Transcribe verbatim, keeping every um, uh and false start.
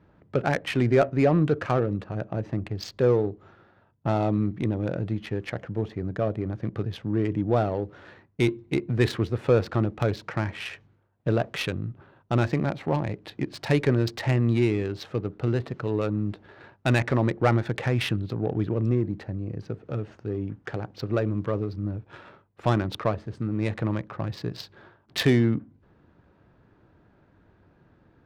but actually the the undercurrent, I, I think, is still, um, you know, Aditya Chakraborty in The Guardian, I think, put this really well. It, it this was the first kind of post-crash election, and I think that's right. It's taken us ten years for the political and and economic ramifications of what was, well, nearly ten years of, of the collapse of Lehman Brothers and the finance crisis and then the economic crisis to